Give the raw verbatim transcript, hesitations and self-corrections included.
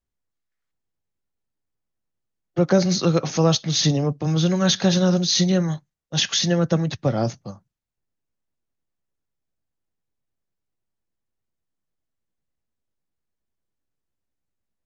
Por acaso não- falaste no cinema, pá, mas eu não acho que haja nada no cinema. Acho que o cinema está muito parado, pá.